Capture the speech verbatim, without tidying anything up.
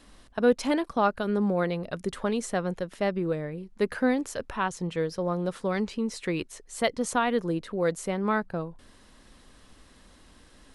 About ten o'clock on the morning of the twenty-seventh of February, the currents of passengers along the Florentine streets set decidedly towards San Marco.